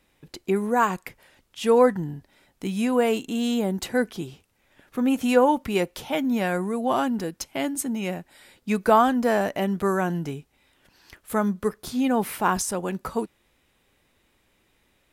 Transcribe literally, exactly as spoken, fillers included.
Iraq, Jordan, the U A E, and Turkey. From Ethiopia, Kenya, Rwanda, Tanzania, Uganda, and Burundi. From Burkina Faso and Cote